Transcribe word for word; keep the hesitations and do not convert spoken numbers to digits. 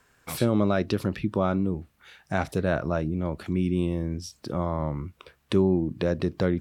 filming like different people I knew after that, like, you know, comedians, um, dude that did thirty